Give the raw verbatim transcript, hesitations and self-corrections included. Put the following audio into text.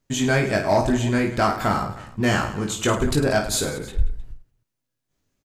Unite at authors unite dot com. Now, let's jump into the episode.